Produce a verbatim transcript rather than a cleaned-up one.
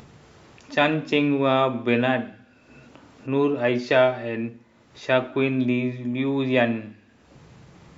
Chan Cheng Wah Bernard, Noor Aishah and Shangguan Li Liuyun